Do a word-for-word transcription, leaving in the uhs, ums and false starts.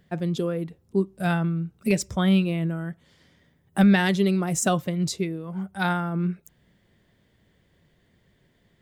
I've enjoyed, um, I guess, playing in or imagining myself into. Um,